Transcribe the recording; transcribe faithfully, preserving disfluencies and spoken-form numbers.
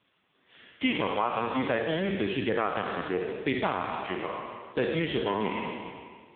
这场滑航机在 N 次世界大战期间被大肆制造，在军事方面